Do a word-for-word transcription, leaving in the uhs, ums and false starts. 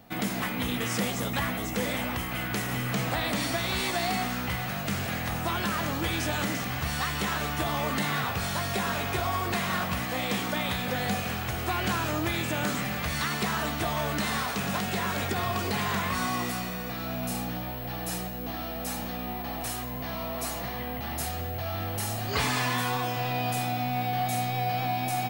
I need a change of atmosphere. Hey baby, for a lot of reasons, I gotta go now, I gotta go now. Hey baby, for a lot of reasons, I gotta go now, I gotta go now. Now.